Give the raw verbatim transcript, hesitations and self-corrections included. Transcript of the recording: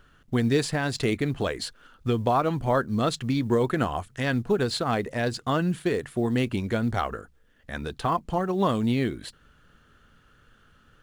When this has taken place, the bottom part must be broken off and put aside as unfit for making gunpowder, and the top part alone used.